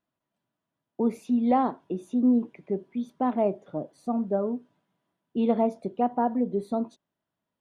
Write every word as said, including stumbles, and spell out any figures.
Aussi las et cynique que puisse paraître Sandow, il reste capable de sentir.